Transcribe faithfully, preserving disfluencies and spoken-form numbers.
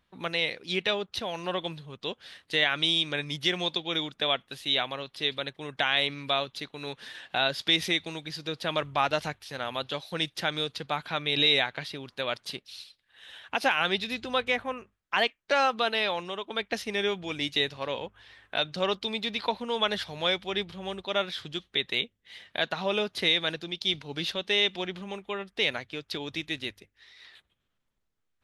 মানে এটা হচ্ছে অন্যরকম হতো, যে আমি মানে নিজের মতো করে উঠতে পারতেছি, আমার হচ্ছে মানে কোনো টাইম বা হচ্ছে কোনো স্পেসে কোনো কিছুতে হচ্ছে আমার বাধা থাকছে না, আমার যখন ইচ্ছা আমি হচ্ছে পাখা মেলে আকাশে উঠতে পারছি। আচ্ছা, আমি যদি তোমাকে এখন আরেকটা মানে অন্যরকম একটা সিনারিও বলি, যে ধরো আহ, ধরো তুমি যদি কখনো মানে সময় পরিভ্রমণ করার সুযোগ পেতে, আহ, তাহলে হচ্ছে মানে তুমি কি ভবিষ্যতে পরিভ্রমণ করতে নাকি হচ্ছে অতীতে যেতে?